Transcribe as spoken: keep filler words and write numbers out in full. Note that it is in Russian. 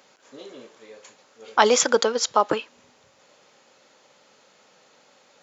алиса готовит с папой